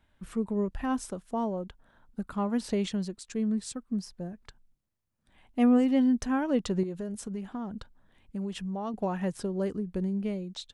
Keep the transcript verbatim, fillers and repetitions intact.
The frugal repast that followed, the conversation was extremely circumspect, and related entirely to the events of the hunt, in which Magua had so lately been engaged.